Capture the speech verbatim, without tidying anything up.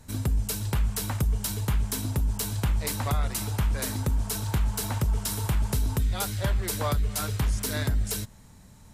a body thing. Not everyone understands